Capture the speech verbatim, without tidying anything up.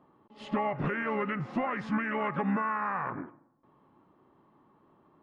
Stop healing and face me like a man!